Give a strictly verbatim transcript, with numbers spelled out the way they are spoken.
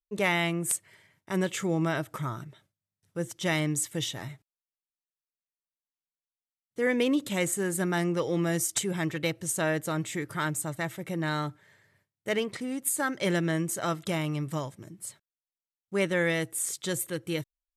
Gangs and the Trauma of Crime, with James Fisher. There are many cases among the almost two hundred episodes on True Crime South Africa now that include some elements of gang involvement. Whether it's just that the